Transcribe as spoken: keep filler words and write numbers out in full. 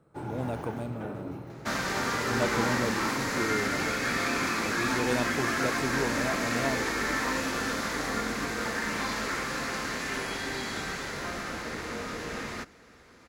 Bon, on a quand même, euh, on a quand même l'habitude de, de gérer l'imprévu en mer.